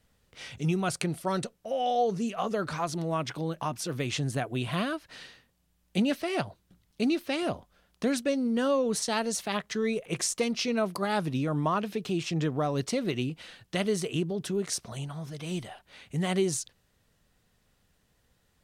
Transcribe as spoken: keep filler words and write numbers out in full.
And you must confront all the other cosmological observations that we have, and you fail. And you fail. There's been no satisfactory extension of gravity or modification to relativity that is able to explain all the data. And that is